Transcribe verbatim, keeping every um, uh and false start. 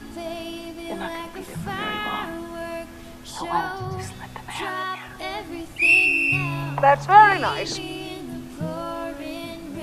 They're not going to be there for very long. So why don't you just let them have it now? That's very nice.